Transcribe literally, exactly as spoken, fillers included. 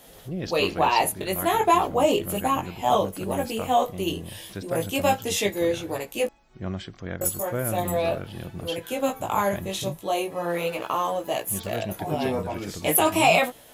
yeah, weight wise, but it's not about weight. It's about health. You want to be healthy. You want to give up the sugars. You want to give I ona się pojawia zupełnie niezależnie od naszych give up the artificial flavoring and all of that stuff. It's okay.